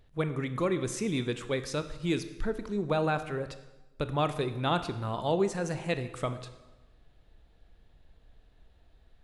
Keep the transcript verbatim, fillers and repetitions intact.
When Grigory Vasilyevich wakes up, he is perfectly well after it, but Marfa Ignatyevna always has a headache from it.